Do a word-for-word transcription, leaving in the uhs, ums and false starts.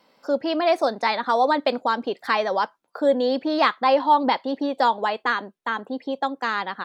คือพี่ไม่ได้สนใจนะคะว่ามันเป็นความผิดใครแต่ว่าคืนนี้พี่อยากได้ห้องแบบที่พี่จองไว้ตามตามที่พี่ต้องการนะคะ